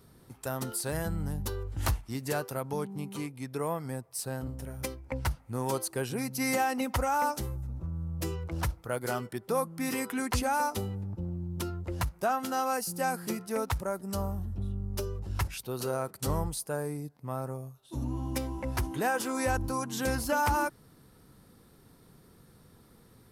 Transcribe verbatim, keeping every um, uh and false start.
Там цены едят работники гидрометцентра. Ну вот скажите, я не прав? Программ пяток переключал. Там в новостях идет прогноз, что за окном стоит мороз. Гляжу я тут же за